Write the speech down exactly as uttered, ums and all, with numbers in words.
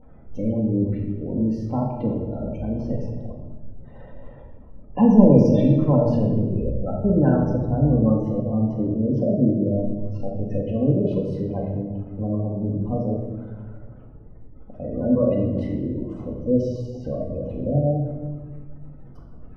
怎样的people you start to uh, translate them. As I was saying, cross review, right now the time we want to on to use a video, so to say, only so to I can learn how to do the puzzle. I remember I need to put this, so I go through there.